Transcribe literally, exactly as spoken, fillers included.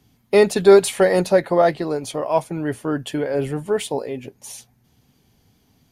Antidotes for anticoagulants are often referred to as reversal agents.